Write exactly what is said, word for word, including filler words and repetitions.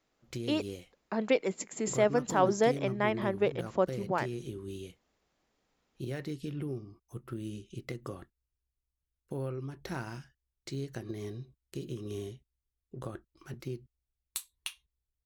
eight hundred sixty-seven thousand nine hundred forty-one. Yadi ki lum otui ite got. Pol mata tie kanen ki inge got madit.